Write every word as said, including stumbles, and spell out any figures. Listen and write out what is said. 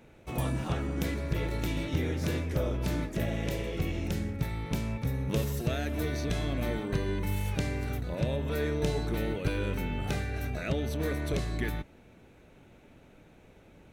one hundred fifty years ago today, the flag was on a roof of a local inn. Ellsworth took it